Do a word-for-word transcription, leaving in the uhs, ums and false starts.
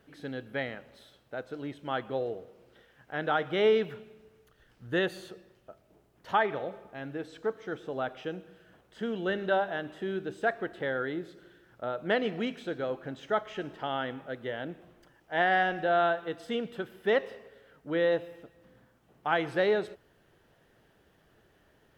in advance. That's at least my goal. And I gave this title and this scripture selection to Linda and to the secretaries uh, many weeks ago, construction time again, and uh, it seemed to fit with Isaiah's